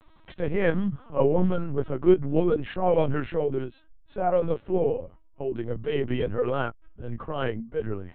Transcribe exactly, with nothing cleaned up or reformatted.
To him, a woman with a good woolen shawl on her shoulders sat on the floor, holding a baby in her lap and crying bitterly.